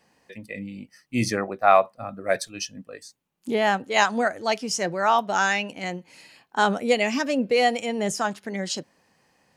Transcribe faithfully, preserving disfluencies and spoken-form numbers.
I think, any easier without uh, the right solution in place. Yeah, yeah. And we're, like you said, we're all buying. And, um, you know, having been in this entrepreneurship